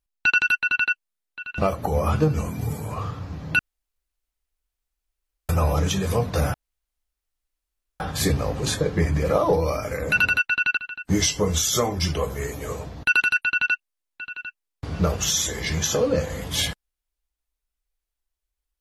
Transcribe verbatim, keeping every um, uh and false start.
Acorda, meu amor. Tá na hora de levantar. Senão você vai perder a hora. Expansão de domínio. Não seja insolente.